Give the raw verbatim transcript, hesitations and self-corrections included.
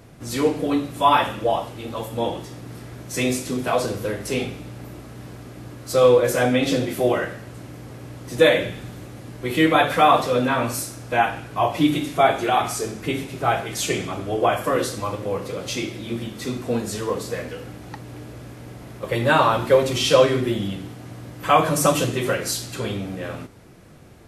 zero point five watt in off mode since two thousand thirteen. So as I mentioned before, today we're hereby proud to announce that our P fifty-five Deluxe and P fifty-five Extreme are the worldwide first motherboard to achieve U P two point oh standard. Okay, now I'm going to show you the power consumption difference between um,